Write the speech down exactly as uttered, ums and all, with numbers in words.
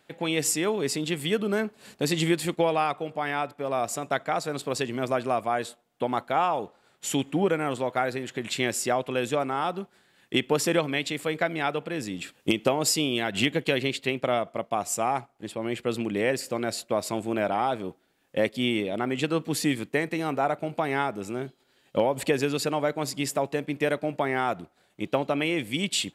Conheceu esse indivíduo, né? Então, esse indivíduo ficou lá acompanhado pela Santa Casa, fazendo os procedimentos lá de lavagem estomacal, sutura, né, nos locais em que ele tinha se autolesionado, e, posteriormente, aí foi encaminhado ao presídio. Então, assim, a dica que a gente tem para passar, principalmente para as mulheres que estão nessa situação vulnerável, é que, na medida do possível, tentem andar acompanhadas, né? É óbvio que, às vezes, você não vai conseguir estar o tempo inteiro acompanhado. Então, também evite